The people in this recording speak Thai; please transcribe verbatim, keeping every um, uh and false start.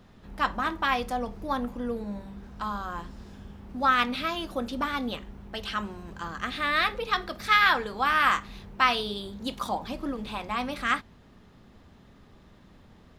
กลับบ้านไปจะรบกวนคุณลุงวานให้คนที่บ้านเนี่ยไปทำอาหารไปทำกับข้าวหรือว่าไปหยิบของให้คุณลุงแทนได้ไหมคะ